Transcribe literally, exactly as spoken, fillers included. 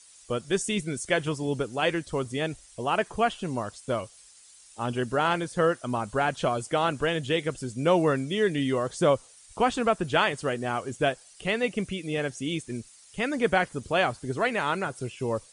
But this season, the schedule's a little bit lighter towards the end. A lot of question marks, though. Andre Brown is hurt. Ahmad Bradshaw is gone. Brandon Jacobs is nowhere near New York. So the question about the Giants right now is that can they compete in the N F C East? And can they get back to the playoffs? Because right now, I'm not so sure.